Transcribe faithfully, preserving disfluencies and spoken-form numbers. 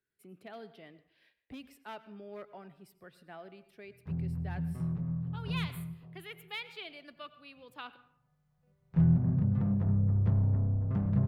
intelligent, picks up more on his personality traits because that's... Oh, yes, because it's mentioned in the book we will talk